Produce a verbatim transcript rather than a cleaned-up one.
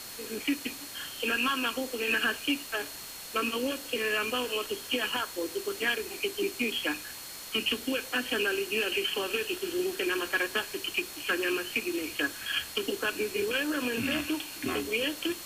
Kuna mama huko na hakika mama wote ambao mtasikia hapo tuko tayari kukitisha tuchukue personally juu ya vifua vyetu tuzunguke na makaratasi tukikusanya masignature tukukabidhi wewe mwenzetu ndugu yetu